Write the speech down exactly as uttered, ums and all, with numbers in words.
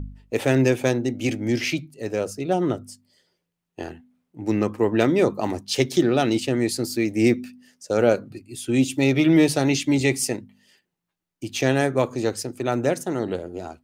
Efendi efendi bir mürşit edasıyla anlat. Yani bununla problem yok ama çekil lan içemiyorsun suyu deyip sonra suyu içmeyi bilmiyorsan içmeyeceksin. İçene bakacaksın filan dersen öyle ya